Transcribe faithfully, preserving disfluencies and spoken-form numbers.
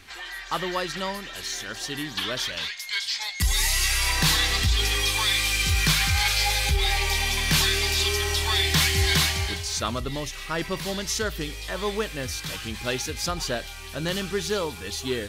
otherwise known as Surf City, U S A. With some of the most high-performance surfing ever witnessed taking place at sunset and then in Brazil this year.